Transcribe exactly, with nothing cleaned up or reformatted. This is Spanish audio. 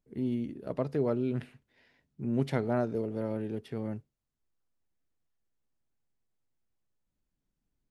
Y aparte igual muchas ganas de volver a Bariloche, weón.